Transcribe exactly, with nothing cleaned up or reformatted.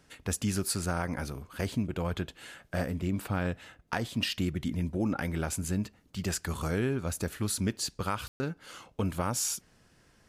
dass die sozusagen, also rächen bedeutet äh, in dem Fall Eichenstäbe, die in den Boden eingelassen sind, die das Geröll, was der Fluss mitbrachte und was